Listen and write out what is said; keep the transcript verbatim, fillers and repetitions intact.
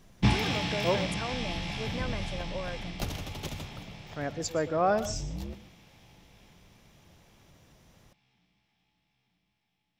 Oh. Its own name, with no mention of Oregon. Coming out this way, guys.